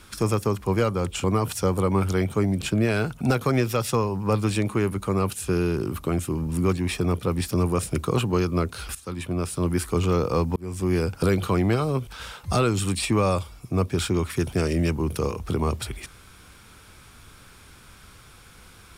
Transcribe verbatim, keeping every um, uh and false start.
kto za to odpowiada, czy wykonawca w ramach rękojmi, czy nie. Na koniec za co bardzo dziękuję wykonawcy, w końcu zgodził się naprawić to na własny koszt, bo jednak staliśmy na stanowisko, że obowiązuje rękojmia, ale już wróciła na pierwszego kwietnia i nie był to prima aprilis.